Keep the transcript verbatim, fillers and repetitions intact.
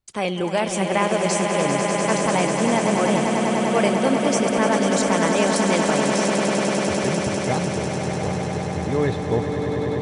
hasta el lugar sagrado de Siquem, hasta la encina de Moreh. Por entonces estaban los cananeos en el país. Yo escojo